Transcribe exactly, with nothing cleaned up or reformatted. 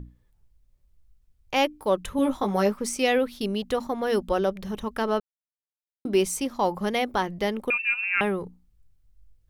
এক কঠোৰ সময়সূচী আৰু সীমিত সময় উপলব্ধ থকা বাবে মই বেছি সঘনাই পাঠদান কৰিব নোৱাৰোঁ।